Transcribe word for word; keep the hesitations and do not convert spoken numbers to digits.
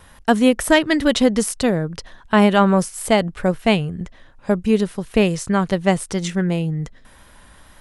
Of the excitement which had disturbed, I had almost said profaned, her beautiful face not a vestige remained.